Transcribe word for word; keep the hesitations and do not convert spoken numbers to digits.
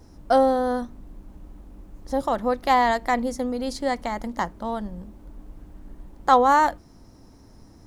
เออฉันขอโทษแกแล้วกันที่ฉันไม่ได้เชื่อแกตั้งแต่ต้นแต่ว่า